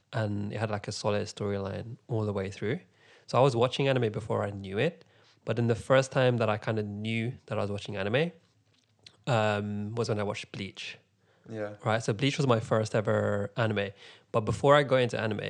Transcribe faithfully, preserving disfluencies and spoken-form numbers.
and it had like a solid storyline all the way through. So I was watching anime before I knew it, but then the first time that I kind of knew that I was watching anime um, was when I watched Bleach. Yeah. Right. So Bleach was my first ever anime, but before I got into anime,